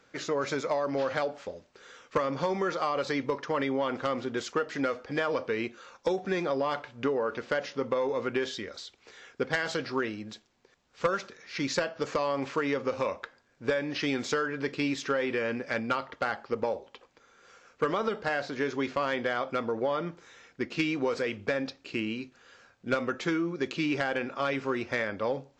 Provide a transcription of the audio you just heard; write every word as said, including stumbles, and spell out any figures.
sources are more helpful. From Homer's Odyssey, Book twenty-one, comes a description of Penelope opening a locked door to fetch the bow of Odysseus. The passage reads, "First she set the thong free of the hook, then she inserted the key straight in and knocked back the bolt." From other passages we find out, number one, the key was a bent key. Number two, the key had an ivory handle.